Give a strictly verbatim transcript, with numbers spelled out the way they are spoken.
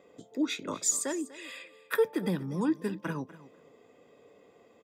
pușilor săi cât de mult îl preocupă.